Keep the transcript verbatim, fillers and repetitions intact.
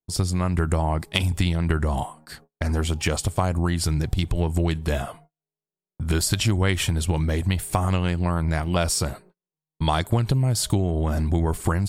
as an underdog ain't the underdog, and there's a justified reason that people avoid them. This situation is what made me finally learn that lesson. Mike went to my school and we were friends